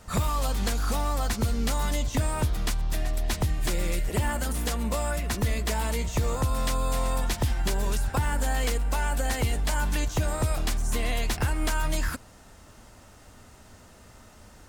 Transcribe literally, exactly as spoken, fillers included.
Холодно, холодно, но ничего, ведь рядом с тобой мне горячо. Пусть падает, падает на плечо снег, а нам не